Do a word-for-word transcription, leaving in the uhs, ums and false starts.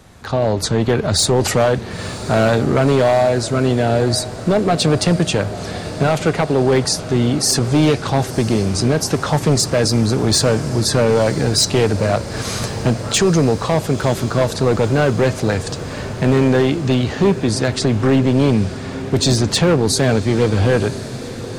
Cold, so you get a sore throat, uh, runny eyes, runny nose, not much of a temperature. And after a couple of weeks, the severe cough begins, and that's the coughing spasms that we're so, we're so uh, scared about. And children will cough and cough and cough till they've got no breath left. And then the, the whoop is actually breathing in, which is a terrible sound if you've ever heard it.